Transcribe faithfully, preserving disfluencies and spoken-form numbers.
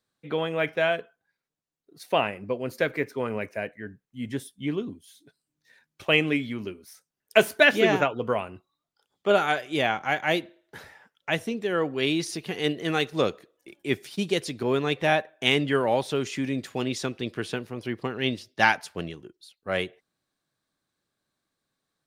going like that, it's fine. But when Steph gets going like that, you're you just you lose. Plainly, you lose, especially yeah. without LeBron. But I, yeah, I, I, I think there are ways to and and like look, if he gets it going like that, and you're also shooting twenty something percent from three point range, that's when you lose, right?